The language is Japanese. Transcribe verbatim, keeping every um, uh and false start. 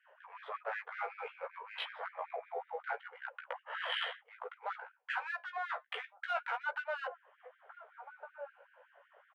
その大学の医学部医師さんのもうお誕生日だったということで、まあ、たまたま、結果、たまたま、